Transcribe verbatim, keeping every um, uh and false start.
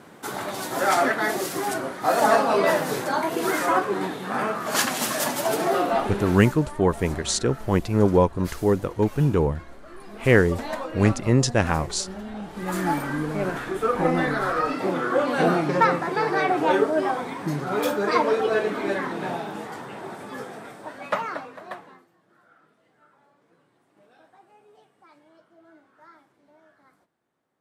With the wrinkled forefinger still pointing a welcome toward the open door, Harry went into the house.